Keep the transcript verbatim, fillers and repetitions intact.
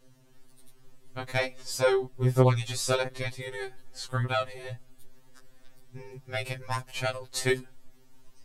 Okay, so with the one you just selected, you're going to scroll down here and make it map channel two.